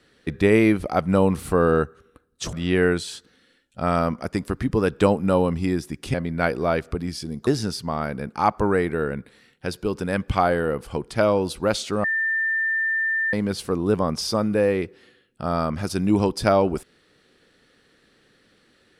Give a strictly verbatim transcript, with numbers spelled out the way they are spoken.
Dave, I've known for twenty years. Um, I think for people that don't know him, he is the king of nightlife, but he's a business mind, an operator, and has built an empire of hotels, restaurants, famous for Live on Sunday, um, has a new hotel with